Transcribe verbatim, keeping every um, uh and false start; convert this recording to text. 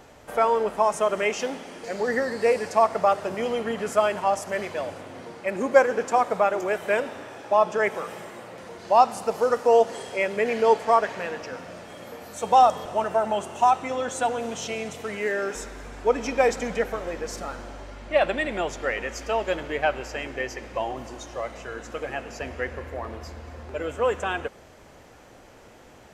Fallon with Haas Automation, and we're here today to talk about the newly redesigned Haas Mini Mill. And who better to talk about it with than Bob Draper. Bob's the vertical and mini mill product manager. So Bob, one of our most popular selling machines for years, what did you guys do differently this time? Yeah, the Mini Mill's great. It's still going to be, have the same basic bones and structure. It's still going to have the same great performance, but it was really time to